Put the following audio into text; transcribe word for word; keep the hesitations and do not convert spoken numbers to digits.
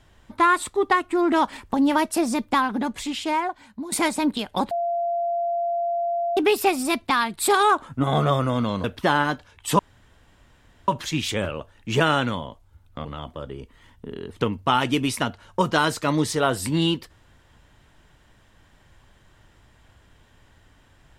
Otázku, taťuldo, poněvadž se zeptal, kdo přišel, musel jsem ti od... Kdyby se zeptal, co? No, no, no, no, ptát, co přišel, že ano. No, nápady. V tom pádě by snad otázka musela znít...